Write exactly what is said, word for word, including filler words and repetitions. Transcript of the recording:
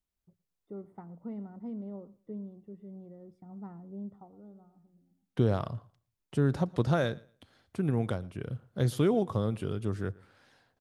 就是反馈吗？他也没有对你就是你的想法给你讨论啊什么的。对啊，就是他不太就那种感觉，哎，所以我可能觉得就是